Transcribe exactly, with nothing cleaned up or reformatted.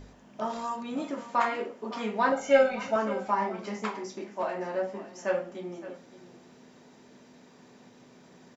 uh we need to find okay once here reach one oh five we just need to speak for another seventeen minutes.